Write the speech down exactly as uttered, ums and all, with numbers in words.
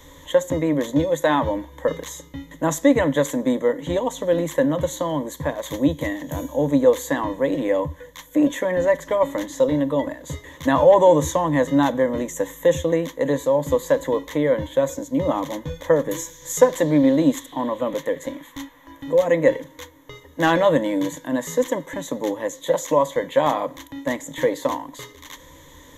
Justin Bieber's newest album, Purpose. Now speaking of Justin Bieber, he also released another song this past weekend on O V O Sound Radio featuring his ex-girlfriend, Selena Gomez. Now although the song has not been released officially, it is also set to appear in Justin's new album, Purpose, set to be released on November thirteenth. Go out and get it. Now in other news, an assistant principal has just lost her job thanks to Trey Songz.